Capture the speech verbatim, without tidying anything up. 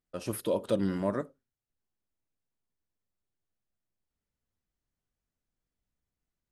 شفته اكتر من مرة.